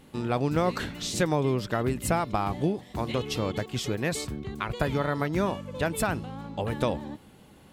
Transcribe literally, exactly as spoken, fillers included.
Lagunok, ze moduz gabiltza, ba gu ondotxo dakizuenez, harta joarra baino, jantzan, hobeto.